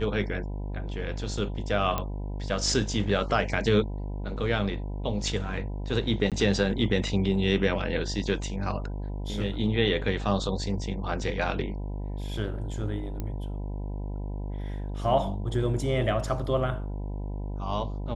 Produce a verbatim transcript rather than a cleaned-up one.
就会感感觉就是比较比较刺激，比较带感，就能够让你动起来，就是一边健身一边听音乐一边玩游戏，就挺好的。因为是的，音乐也可以放松心情，缓解压力。是的，你说的一点都没错。好，我觉得我们今天也聊差不多啦。好，那